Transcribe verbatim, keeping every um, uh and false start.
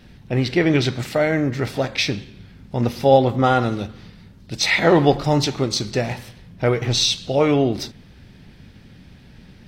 And he's giving us a profound reflection on the fall of man and the, the terrible consequence of death, how it has spoiled